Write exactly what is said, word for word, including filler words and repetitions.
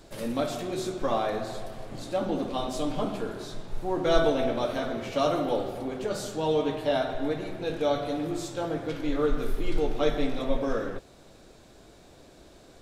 and much to his surprise, stumbled upon some hunters who were babbling about having shot a wolf who had just swallowed a cat, who had eaten a duck, and whose stomach could be heard the feeble piping of a bird.